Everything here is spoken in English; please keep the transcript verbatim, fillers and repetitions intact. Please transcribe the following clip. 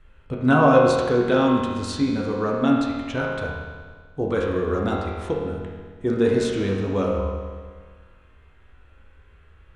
But now I was to go down to the scene of a romantic chapter, or better, a romantic footnote, in the history of the world.